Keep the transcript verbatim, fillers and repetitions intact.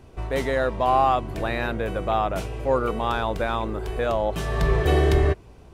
Big Air Bob landed about a quarter mile down the hill.